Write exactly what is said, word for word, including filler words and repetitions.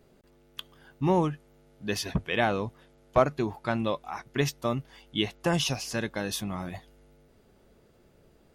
Moore, desesperado, parte buscando a Preston y están ya cerca de su nave.